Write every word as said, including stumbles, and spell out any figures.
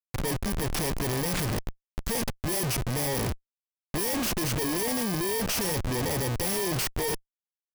that people can't get enough of it. Take Wedge Mall. Wedge is the reigning world champion of a balanced sport.